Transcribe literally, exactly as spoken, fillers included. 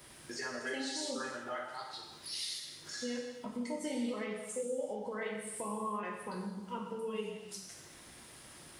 Is he on the bridge screaming "Don't touch it"? Yeah, I think I was in grade four or grade five when a boy